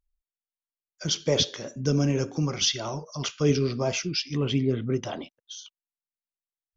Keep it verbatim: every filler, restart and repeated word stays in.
Es pesca de manera comercial als Països Baixos i les Illes Britàniques.